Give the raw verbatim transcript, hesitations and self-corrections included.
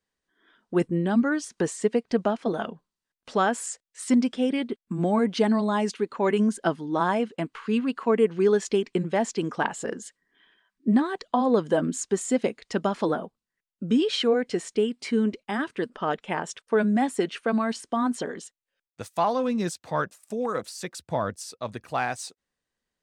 with numbers specific to Buffalo, plus syndicated, more generalized recordings of live and pre-recorded real estate investing classes, not all of them specific to Buffalo. Be sure to stay tuned after the podcast for a message from our sponsors. The following is part four of six parts of the class